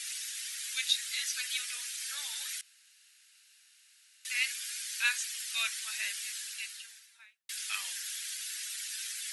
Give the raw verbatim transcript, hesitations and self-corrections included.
which it is when you don't know, then ask God for help if, if you find it out.